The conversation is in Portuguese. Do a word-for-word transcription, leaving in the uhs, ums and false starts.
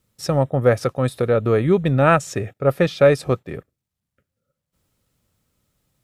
Essa é uma conversa com o historiador Ayub Nasser para fechar esse roteiro.